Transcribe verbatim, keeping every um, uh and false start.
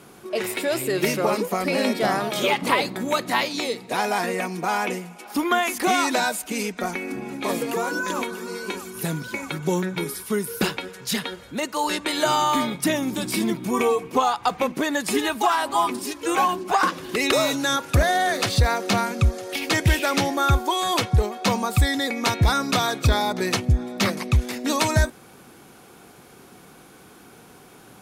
Exclusive from Queen Jam. Yeah, tight water, yeah. Dalai and Bali. To my God. Skillers keeper. Zambia, Bombos, Frisa. Make a we belong. Tenzo chini puropa. Apa pena chile vago chituropa. Nilina pressure fan. Nipita mumavuto. Koma sini makamba chabe.